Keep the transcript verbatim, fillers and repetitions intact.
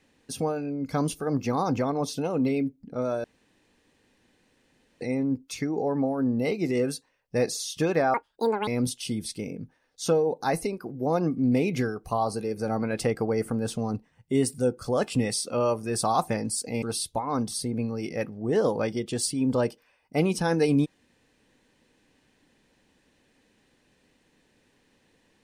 This one comes from John. John wants to know, name uh, and two or more negatives that stood out in the Rams-Chiefs game. So I think one major positive that I'm going to take away from this one is the clutchness of this offense and respond seemingly at will. Like, it just seemed like anytime they need